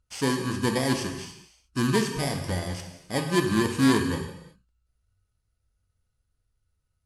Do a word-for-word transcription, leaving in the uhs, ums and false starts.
so is devices. In this podcast, I'll give you a few of them.